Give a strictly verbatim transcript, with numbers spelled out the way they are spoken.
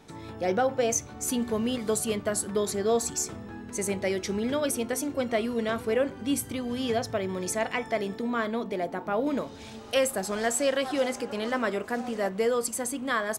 y al Baupés cinco mil doscientas doce dosis. sesenta y ocho mil novecientas cincuenta y uno fueron distribuidas para inmunizar al talento humano de la etapa uno. Estas son las seis regiones que tienen la mayor cantidad de dosis asignadas